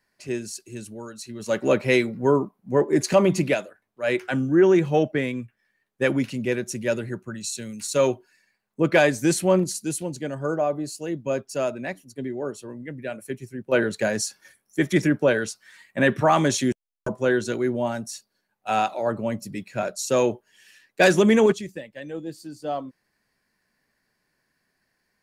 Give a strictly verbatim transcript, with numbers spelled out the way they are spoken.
his his words. He was like, look, hey, we're we're it's coming together, right? I'm really hoping that we can get it together here pretty soon. So look, guys, this one's this one's going to hurt, obviously, but uh, the next one's going to be worse. So we're going to be down to fifty-three players, guys, fifty-three players. And I promise you, our players that we want uh, are going to be cut. So, guys, let me know what you think. I know this is um,